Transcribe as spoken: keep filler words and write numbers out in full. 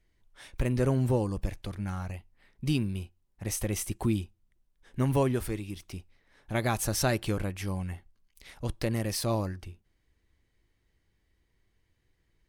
Prenderò un volo per tornare. Dimmi, resteresti qui? Non voglio ferirti. Ragazza, sai che ho ragione. Ottenere soldi.